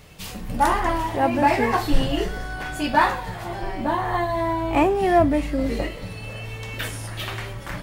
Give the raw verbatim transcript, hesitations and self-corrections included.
Bye! Rubber Bye, shoes. Rafi! Say bye! Bye! Any rubber shoes?